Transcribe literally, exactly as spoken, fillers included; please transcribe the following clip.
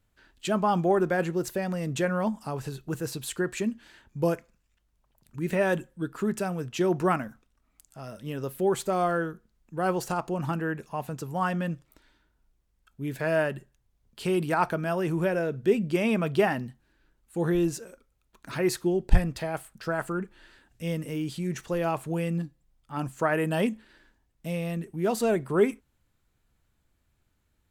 jump on board the Badger Blitz family in general uh, with, his, with a subscription. But we've had recruits on with Joe Brunner, uh, you know, the four-star Rivals Top one hundred offensive lineman. We've had Cade Yacamelli, who had a big game again for his high school, Penn Taff- Trafford, in a huge playoff win on Friday night. And we also had a great